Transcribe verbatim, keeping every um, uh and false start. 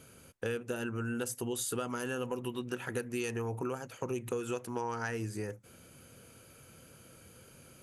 يبدأ الناس تبص بقى، مع ان انا برضو ضد الحاجات دي يعني، هو كل واحد حر يتجوز وقت ما هو عايز يعني.